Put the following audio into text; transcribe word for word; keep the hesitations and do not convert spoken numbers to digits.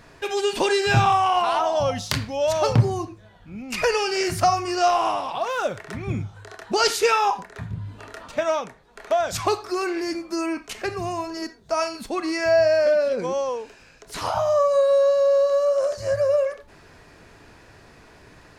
무슨 소리냐? 아이씨고. 천군 음. 캐논이 있사옵니다. 아, 음. 뭐시여? 캐논. 서글링들 캐논이 있단 소리에 사지를